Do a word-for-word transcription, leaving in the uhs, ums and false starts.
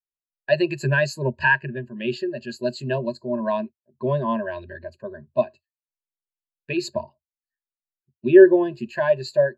I think it's a nice little packet of information that just lets you know what's going around, going on around the Bearcats program. But baseball, we are going to try to start